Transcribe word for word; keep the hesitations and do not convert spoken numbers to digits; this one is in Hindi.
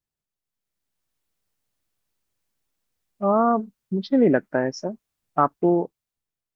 आ, मुझे नहीं लगता ऐसा। आपको